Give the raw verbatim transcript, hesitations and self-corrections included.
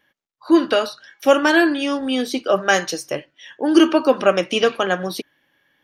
Juntos, formaron New Music of Manchester, un grupo comprometido con la música.